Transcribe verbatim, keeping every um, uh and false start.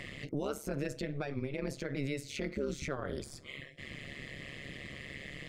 was suggested by medium strategist Shekil Choice.